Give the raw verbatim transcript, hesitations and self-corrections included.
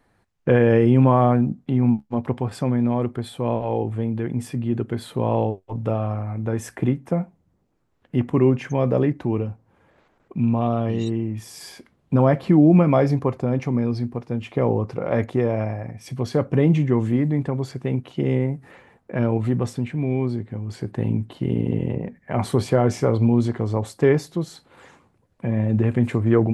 É, em uma, em uma proporção menor, o pessoal vem de- em seguida o pessoal da, da escrita e por último a da leitura. Isso. Mas não é que uma é mais importante ou menos importante que a outra. É que é, se você aprende de ouvido, então você tem que é, ouvir bastante música, você tem que associar essas músicas aos textos, é, de repente ouvir alguma